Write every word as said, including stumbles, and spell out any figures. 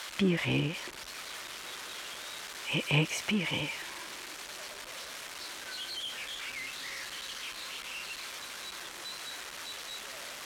Inspirez et expirez.